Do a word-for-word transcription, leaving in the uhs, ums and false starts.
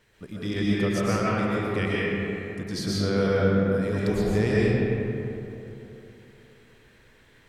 De ideeën die ik had staan, denk ik, oké, okay, dit is een uh, heel tof idee.